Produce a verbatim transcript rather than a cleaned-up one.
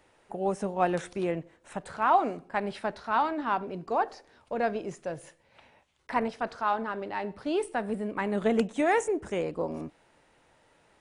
große Rolle spielen. Vertrauen, kann ich Vertrauen haben in Gott oder wie ist das? Kann ich Vertrauen haben in einen Priester? Wie sind meine religiösen Prägungen?